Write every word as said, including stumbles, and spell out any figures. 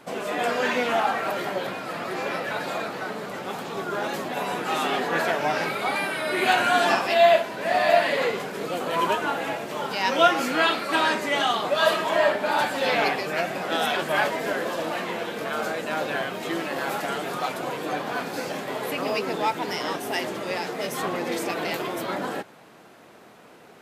We could walk on the outside until we got close to where there's stuffed animals.